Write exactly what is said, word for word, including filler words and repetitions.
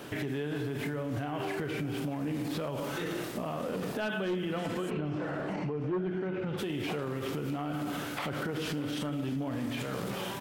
It is at your own house Christmas morning, so uh, that way you don't put, you know, we'll do the Christmas Eve service, but not a Christmas Sunday morning service.